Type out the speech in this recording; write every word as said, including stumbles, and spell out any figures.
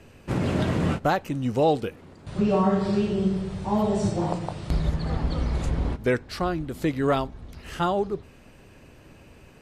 Back in Uvalde, we are treating all as one. They're trying to figure out how to